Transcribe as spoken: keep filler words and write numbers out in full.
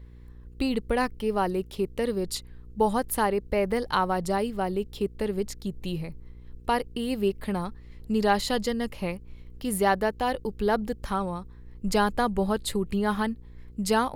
ਭੀੜ ਭੜੱਕੇ ਵਾਲੇ ਖੇਤਰ ਵਿੱਚ ਬਹੁਤ ਸਾਰੇ ਪੈਦਲ ਆਵਾਜਾਈ ਵਾਲੇ ਖੇਤਰ ਵਿੱਚ ਕੀਤੀ ਹੈ, ਪਰ ਇਹ ਵੇਖਣਾ ਨਿਰਾਸ਼ਾਜਨਕ ਹੈ ਕੀ ਜ਼ਿਆਦਾਤਰ ਉਪਲਬਧ ਥਾਵਾਂ ਜਾਂ ਤਾਂ ਬਹੁਤ ਛੋਟੀਆਂ ਹਨ ਜਾਂ